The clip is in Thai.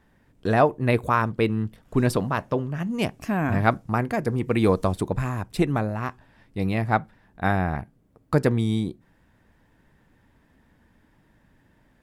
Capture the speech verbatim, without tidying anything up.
แล้วในความเป็นคุณสมบัติตรงนั้นเนี่ยนะครับมันก็จะมีประโยชน์ต่อสุขภาพเช่นมะละอย่างเงี้ยครับอ่าก็จะมี